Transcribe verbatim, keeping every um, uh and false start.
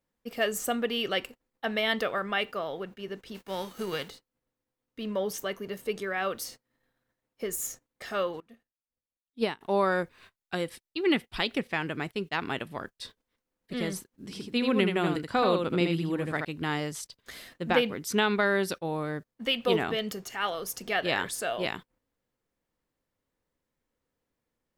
because somebody like Amanda or Michael would be the people who would be most likely to figure out his code. Yeah, or if even if Pike had found him, I think that might have worked. Because mm. he, they, they wouldn't have known, known the code, code but maybe he would have recognized the backwards they'd, numbers, or they'd both you know. been to Talos together. Yeah, so yeah.